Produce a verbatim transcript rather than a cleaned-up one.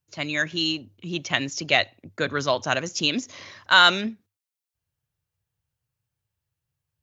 tenure, he he tends to get good results out of his teams. Um,